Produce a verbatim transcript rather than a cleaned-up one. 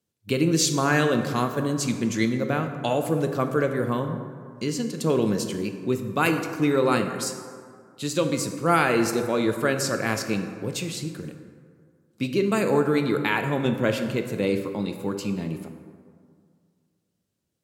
Getting the smile and confidence you've been dreaming about, all from the comfort of your home, isn't a total mystery with Byte clear aligners. Just don't be surprised if all your friends start asking, what's your secret? Begin by ordering your at-home impression kit today for only fourteen ninety-five.